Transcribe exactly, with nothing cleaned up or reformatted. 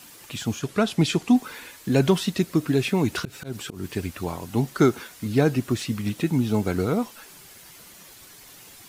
qui sont sur place, mais surtout, la densité de population est très faible sur le territoire. Donc, euh, il y a des possibilités de mise en valeur.